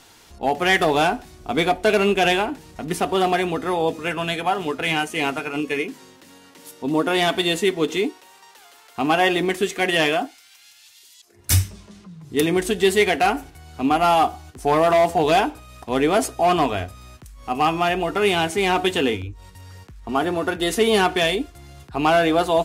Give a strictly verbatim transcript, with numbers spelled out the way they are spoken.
Operate होगा। अभी कब तक रन करेगा, अभी सपोज हमारी मोटर ऑपरेट होने के बाद मोटर यहाँ से यहाँ तक रन करी, वो मोटर यहाँ पे जैसे ही पहुंची हमारा ये लिमिट स्विच कट जाएगा। ये लिमिट स्विच जैसे ही कटा हमारा फॉरवर्ड ऑफ हो गया और रिवर्स ऑन हो गया। अब हमारी मोटर यहाँ से यहाँ पे चलेगी। हमारी मोटर जैसे ही यहाँ पे आई हमारा रिवर्स ऑफ